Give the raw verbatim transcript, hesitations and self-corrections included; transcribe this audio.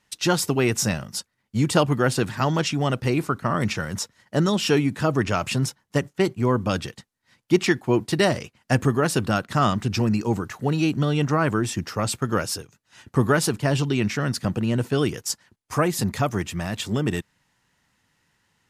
Just the way it sounds. You tell Progressive how much you want to pay for car insurance, and they'll show you coverage options that fit your budget. Get your quote today at Progressive dot com to join the over twenty-eight million drivers who trust Progressive. Progressive Casualty Insurance Company and Affiliates. Price and coverage match limited.